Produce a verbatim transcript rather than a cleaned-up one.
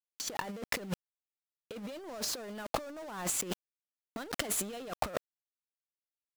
hyɛ adaka mu. Ebien wɔ soro na koro no wɔ ase. Wɔn kɛseyɛ yɛ koro.